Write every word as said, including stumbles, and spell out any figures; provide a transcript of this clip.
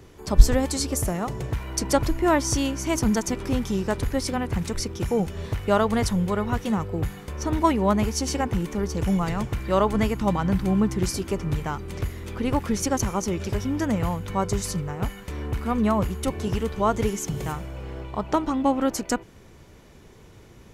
접수를 해주시겠어요? 직접 투표할 시 새 전자체크인 기기가 투표 시간을 단축시키고 여러분의 정보를 확인하고 선거요원에게 실시간 데이터를 제공하여 여러분에게 더 많은 도움을 드릴 수 있게 됩니다. 그리고 글씨가 작아서 읽기가 힘드네요. 도와주실 수 있나요? 그럼요, 이쪽 기기로 도와드리겠습니다. 어떤 방법으로 직접